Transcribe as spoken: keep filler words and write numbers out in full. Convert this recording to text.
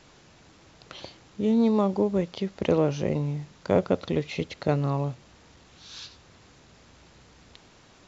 я не могу войти в приложение как отключить каналы